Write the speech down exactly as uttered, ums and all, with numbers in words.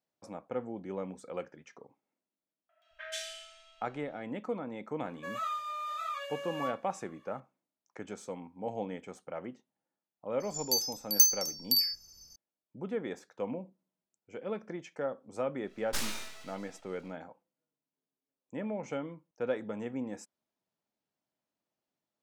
na prvú dilemu s električkou. Ak je aj nekonanie konaním, potom moja pasivita, keďže som mohol niečo spraviť, ale rozhodol som sa nespraviť nič, bude viesť k tomu, že električka zabije piatich namiesto jedného. Nemôžem teda iba nevinne